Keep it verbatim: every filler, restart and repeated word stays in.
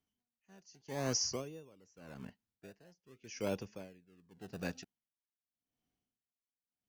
هرچی که از سایه بالا سرمه. بهتر از تو که شوهرت و فرید رو با دو تا بچه